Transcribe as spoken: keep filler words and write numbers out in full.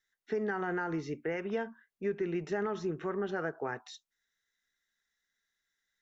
fent-ne l'anàlisi prèvia i utilitzant els informes adequats.